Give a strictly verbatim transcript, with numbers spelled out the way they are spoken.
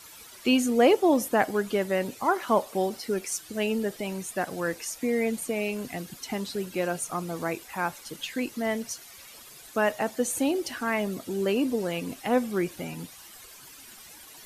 These labels that we're given are helpful to explain the things that we're experiencing and potentially get us on the right path to treatment. But at the same time, labeling everything